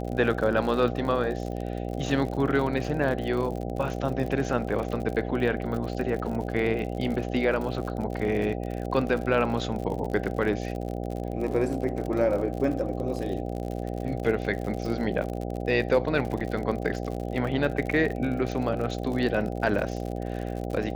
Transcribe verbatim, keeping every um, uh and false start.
de lo que hablamos la última vez y se me ocurrió un escenario bastante interesante, bastante peculiar que me gustaría como que investigáramos o como que contempláramos un poco. ¿Qué te parece? Me parece espectacular. A ver, cuéntame, ¿cómo sería? Perfecto, entonces mira, eh, te voy a poner un poquito en contexto. Imagínate que los humanos tuvieran alas. Básicamente